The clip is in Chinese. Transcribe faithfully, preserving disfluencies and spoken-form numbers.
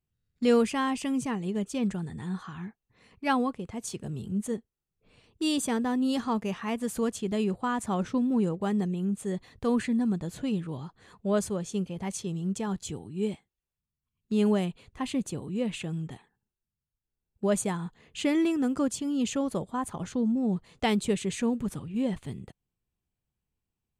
柳莎生下了一个健壮的男孩，让我给他起个名字。一想到妮浩给孩子所起的与花草树木有关的名字都是那么的脆弱，我索性给他起名叫九月，因为他是九月生的。我想神灵能够轻易收走花草树木，但却是收不走月份的。